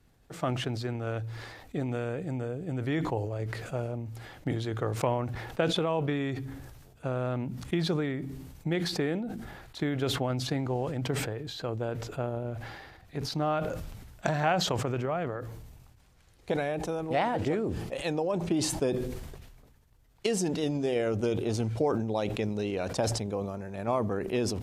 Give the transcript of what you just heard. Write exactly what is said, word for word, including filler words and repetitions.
functions in the in the in the in the vehicle, like um, music or phone. That should all be um, easily mixed in to just one single interface, so that uh, it's not a hassle for the driver. Can I add to that a little yeah, bit? Yeah, do. And the one piece that isn't in there that is important, like in the uh, testing going on in Ann Arbor, is of